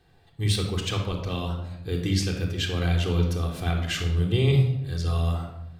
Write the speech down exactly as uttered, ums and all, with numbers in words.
műszakos csapata díszletet is varázsolt a Fabre Show mögé. Ez a